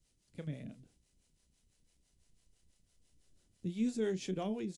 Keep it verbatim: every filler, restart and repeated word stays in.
command. The user should always